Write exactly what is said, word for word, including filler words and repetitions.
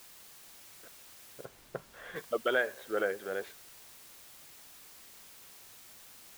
طب بلاش بلاش بلاش